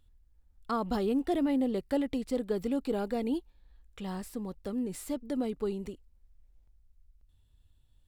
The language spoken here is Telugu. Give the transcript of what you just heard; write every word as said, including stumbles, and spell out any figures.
ఆ భయంకరమైన లెక్కల టీచర్ గదిలోకి రాగానే క్లాసు మొత్తం నిశ్శబ్దమైపోయింది.